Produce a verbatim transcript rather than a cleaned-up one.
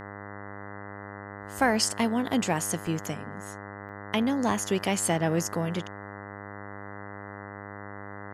First, I want to address a few things. I know last week I said I was going to